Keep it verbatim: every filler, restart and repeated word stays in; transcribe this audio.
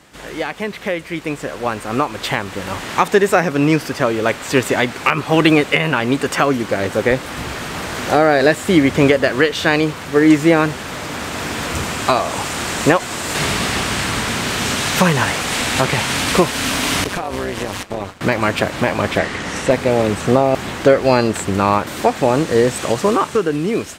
Yeah, I can't carry three things at once. I'm not a champ, you know. After this, I have a news to tell you. Like, seriously, I, I'm holding it in. I need to tell you guys, okay? Alright, let's see if we can get that red shiny Virizion. Oh, nope. Finally. Okay, cool. Caught Virizion. Oh, Magmar check, Magmar check. Second one's not. Third one's not. Fourth one is also not. So the news.